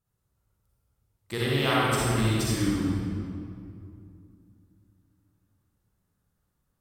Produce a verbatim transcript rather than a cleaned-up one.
Getting the opportunity to